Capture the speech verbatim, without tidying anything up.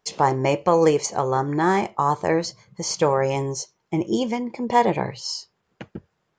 by Maple Leafs alumni, authors, historians, and even competitors.